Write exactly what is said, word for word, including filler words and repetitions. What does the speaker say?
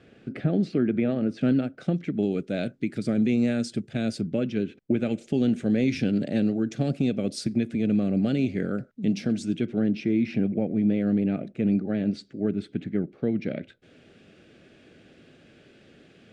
a counselor, to be honest, I'm not comfortable with that because I'm being asked to pass a budget without full information. And we're talking about significant amount of money here in terms of the differentiation of what we may or may not get in grants for this particular project.